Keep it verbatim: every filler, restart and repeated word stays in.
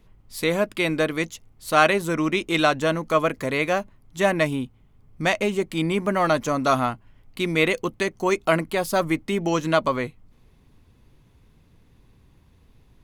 ਸਿਹਤ ਕੇਂਦਰ ਵਿੱਚ ਸਾਰੇ ਜ਼ਰੂਰੀ ਇਲਾਜਾਂ ਨੂੰ ਕਵਰ ਕਰੇਗਾ ਜਾਂ ਨਹੀਂ? ਮੈਂ ਇਹ ਯਕੀਨੀ ਬਣਾਉਣਾ ਚਾਹੁੰਦਾ ਹਾਂ ਕਿ ਮੇਰੇ ਉੱਤੇ ਕੋਈ ਅਣਕਿਆਸਾ ਵਿੱਤੀ ਬੋਝ ਨਾ ਪਵੇ।